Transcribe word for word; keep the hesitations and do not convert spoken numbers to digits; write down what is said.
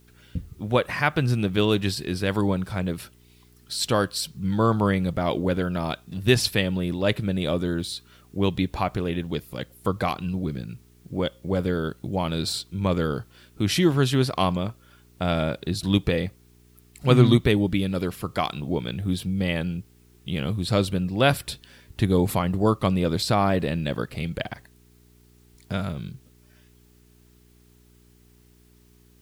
what happens in the village is, is everyone kind of starts murmuring about whether or not this family, like many others, will be populated with like forgotten women. Wh- whether Juana's mother, who she refers to as Ama, uh, is Lupe, whether mm-hmm. Lupe will be another forgotten woman whose man, you know, whose husband left to go find work on the other side and never came back. Um.